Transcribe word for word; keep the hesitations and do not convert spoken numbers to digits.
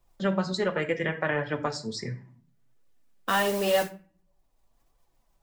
Ropa sucia, lo que hay que tirar para la ropa sucia. Ay, mira,